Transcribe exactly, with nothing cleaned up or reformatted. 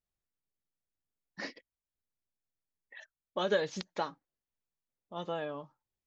맞아요, 진짜. 맞아요.